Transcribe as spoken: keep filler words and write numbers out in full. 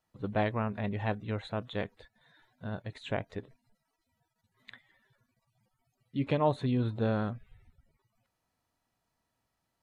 the background, and you have your subject uh, extracted. You can also use the